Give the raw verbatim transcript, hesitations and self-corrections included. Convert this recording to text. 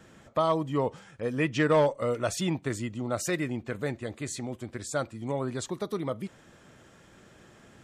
Paudio, eh, leggerò eh, la sintesi di una serie di interventi anch'essi molto interessanti di nuovo degli ascoltatori, ma vi...